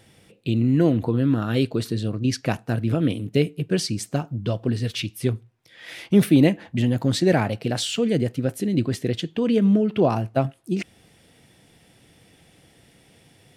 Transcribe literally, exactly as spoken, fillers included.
e non come mai questo esordisca tardivamente e persista dopo l'esercizio. Infine, bisogna considerare che la soglia di attivazione di questi recettori è molto alta, il